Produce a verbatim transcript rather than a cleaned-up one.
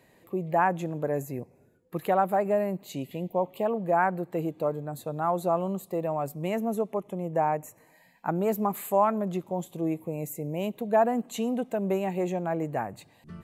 Equidade no Brasil, porque ela vai garantir que em qualquer lugar do território nacional os alunos terão as mesmas oportunidades, a mesma forma de construir conhecimento, garantindo também a regionalidade.